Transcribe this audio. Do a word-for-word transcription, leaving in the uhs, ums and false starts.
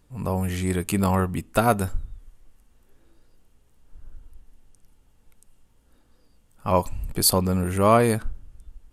Vamos dar um giro aqui, dar uma orbitada. Ó, o pessoal dando joia.